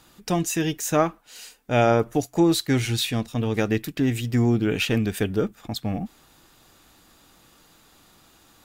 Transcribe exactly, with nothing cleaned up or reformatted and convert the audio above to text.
tant de séries que ça, euh, pour cause que je suis en train de regarder toutes les vidéos de la chaîne de Feldup en ce moment.